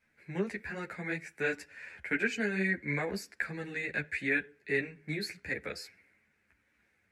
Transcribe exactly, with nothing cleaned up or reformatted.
multi-panel comics that traditionally most commonly appeared in newspapers.